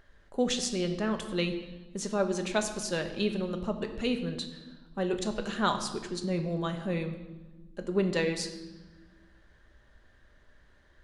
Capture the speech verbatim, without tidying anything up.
Cautiously and doubtfully, as if I was a trespasser even on the public pavement, I looked up at the house which was no more my home, at the windows.